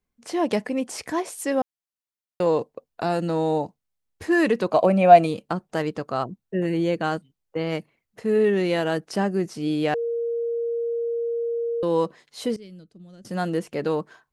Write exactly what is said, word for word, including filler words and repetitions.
じゃあ逆に地下室はと、あの、プールとかお庭にあったりとかする家があって、プールやらジャグジーやと主人の友達なんですけど